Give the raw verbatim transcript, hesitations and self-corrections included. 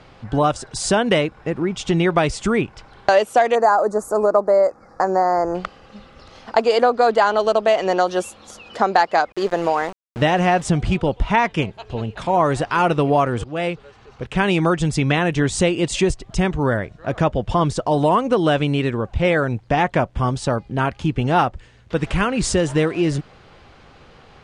Bluffs Sunday, it reached a nearby street. It started out with just a little bit, and then I get, it'll go down a little bit, and then it'll just come back up even more. That had some people packing, pulling cars out of the water's way. But county emergency managers say it's just temporary. A couple pumps along the levee needed repair, and backup pumps are not keeping up. But the county says there is